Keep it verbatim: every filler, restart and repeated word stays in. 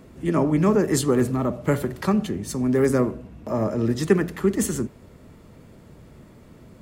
You know, we know that Israel is not a perfect country. So when there is a, uh, a legitimate criticism